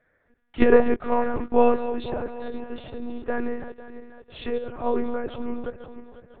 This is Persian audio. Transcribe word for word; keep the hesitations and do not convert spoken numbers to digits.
گره کارم باز بشه از طریق شنیدن شعرهای مجنون.